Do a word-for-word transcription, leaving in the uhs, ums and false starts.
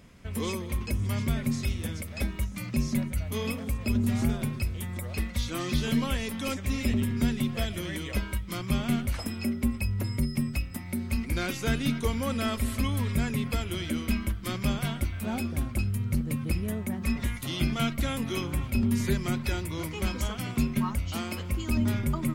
Oh, maman, oh, changement est continu, nalibaloyo, maman. Nazali komona flou, nalibaloyo, maman. Welcome to the video rental. Ki makango, c'est makango, maman. Watch, but feeling over